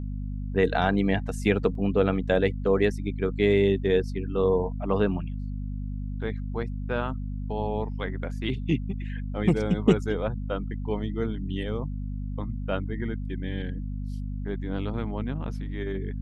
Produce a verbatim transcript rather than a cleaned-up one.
del anime hasta cierto punto de la mitad de la historia, así que creo que debe decirlo a los demonios. Respuesta correcta, sí. A mí también me parece bastante cómico el miedo constante que le tiene, que le tienen los demonios, así que